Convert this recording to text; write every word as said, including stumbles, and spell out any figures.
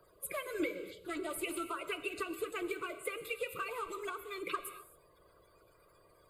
Ist keine Milch. Wenn das hier so weitergeht, dann füttern wir bald sämtliche frei herumlaufenden Katzen.